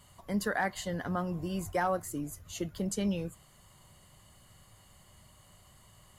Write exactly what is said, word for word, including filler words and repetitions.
Interaction among these galaxies should continue.